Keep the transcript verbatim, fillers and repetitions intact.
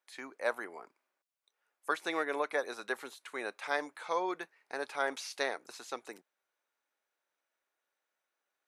to everyone. First thing we're going to look at is the difference between a time code and a time stamp. This is something